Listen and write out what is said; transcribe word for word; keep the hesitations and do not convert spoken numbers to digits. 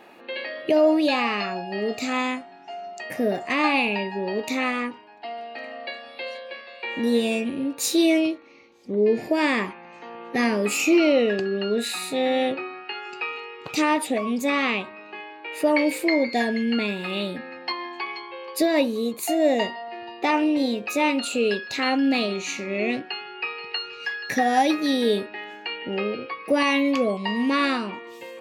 优雅无他，可爱如他，年轻如画，老去如诗。它存在丰富的美。这一次，当你赞取它美时，可以无关容貌。